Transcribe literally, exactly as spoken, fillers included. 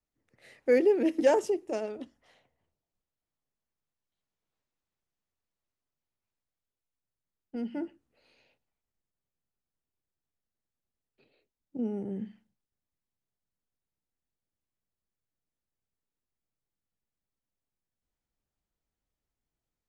Öyle mi? Gerçekten mi? Hı hı. Hmm.